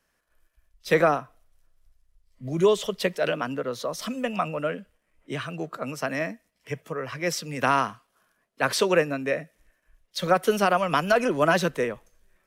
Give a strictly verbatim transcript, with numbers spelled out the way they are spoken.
제가 무료 소책자를 만들어서 삼백만 권을 이 한국강산에 배포를 하겠습니다 약속을 했는데 저 같은 사람을 만나길 원하셨대요.